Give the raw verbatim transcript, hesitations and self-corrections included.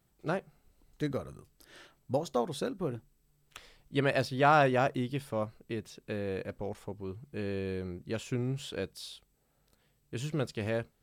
Nej. Det er godt at vide. Hvor står du selv på det? Jamen, altså, jeg, jeg er ikke for et øh, abortforbud. Øh, jeg synes, at jeg synes, man skal have